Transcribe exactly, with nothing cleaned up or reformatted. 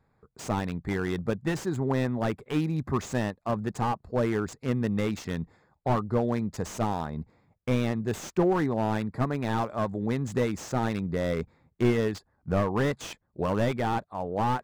signing period, but this is when like eighty percent of the top players in the nation are going to sign. And the storyline coming out of Wednesday's signing day is the rich, well, they got a lot